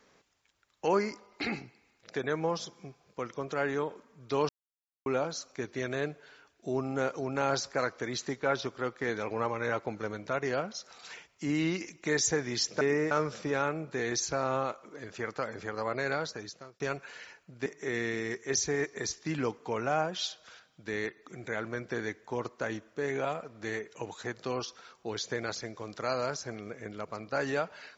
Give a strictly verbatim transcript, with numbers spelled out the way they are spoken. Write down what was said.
Hoy tenemos, por el contrario, dos películas que tienen una, unas características, yo creo que de alguna manera complementarias, y que se distancian de esa, en cierta, en cierta manera, se distancian de eh, ese estilo collage, de realmente de corta y pega, de objetos o escenas encontradas en, en la pantalla,